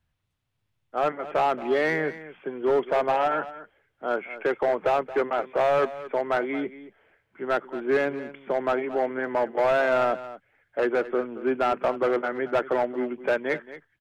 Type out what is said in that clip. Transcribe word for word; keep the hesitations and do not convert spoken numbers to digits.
Ah, je me sens bien. C'est une grosse honneur. Euh, je suis très contente que ma soeur, puis son mari, puis ma cousine, puis son mari vont venir me voir euh, être autorisés dans le temple de renommée de la Colombie-Britannique.